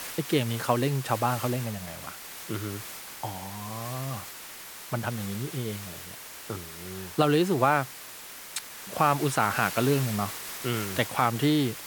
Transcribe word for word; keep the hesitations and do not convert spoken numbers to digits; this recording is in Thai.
ไอ้เกมนี้เขาเล่นชาวบ้านเขาเล่นกันยังไงวะอือฮึอ๋อมันทำอย่างนี้นี่เองอะไรเงี้ยเราเลยรู้สึกว่าความอุตสาหะก็เรื่องนึงเนาะแต่ความที่